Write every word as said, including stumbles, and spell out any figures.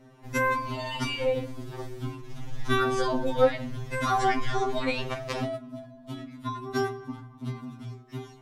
Yay! I'm so bored. I want company.